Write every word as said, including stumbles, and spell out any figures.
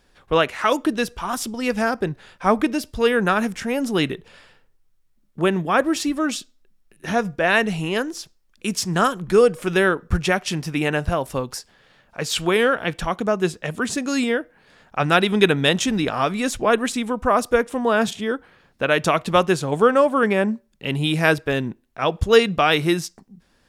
We're like, how could this possibly have happened? How could this player not have translated? When wide receivers have bad hands, it's not good for their projection to the N F L, folks. I swear I've talked about this every single year. I'm not even going to mention the obvious wide receiver prospect from last year that I talked about this over and over again, and he has been outplayed by his